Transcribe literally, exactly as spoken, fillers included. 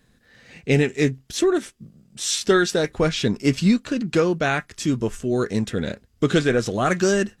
And it, it sort of stirs that question. If you could go back to before internet, because it has a lot of good